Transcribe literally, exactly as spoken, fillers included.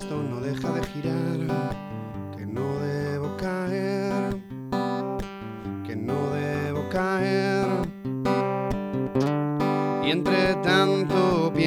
Esto no deja de girar, que no debo caer, que no debo caer. Y entre tanto